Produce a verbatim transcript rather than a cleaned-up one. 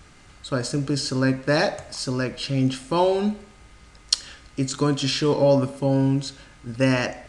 So I simply select that, select change phone. It's going to show all the phones that